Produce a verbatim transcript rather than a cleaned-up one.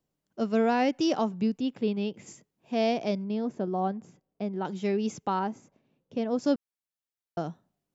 a variety of beauty clinics hair and nail salons and luxury spas can also be